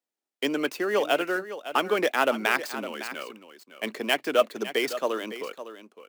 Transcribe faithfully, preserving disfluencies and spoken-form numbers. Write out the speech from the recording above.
In the material editor, I'm going to add a max noise node and connect it up to the base color input.